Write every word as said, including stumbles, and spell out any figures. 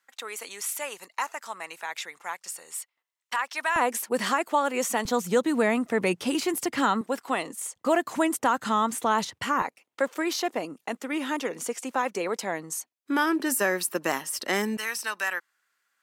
factories that use safe and ethical manufacturing practices. Pack your bags with high-quality essentials you'll be wearing for vacations to come with Quince. Go to quince.com slash pack for free shipping and three sixty-five day returns. Mom deserves the best, and there's no better